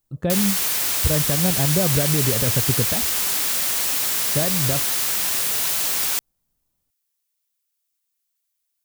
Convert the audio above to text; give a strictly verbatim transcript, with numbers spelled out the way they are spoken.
kan perancangan anda berada di atas satu kertas dan daftar